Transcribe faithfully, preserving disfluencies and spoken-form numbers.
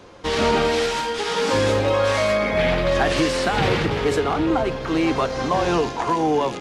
At his side is an unlikely but loyal crew of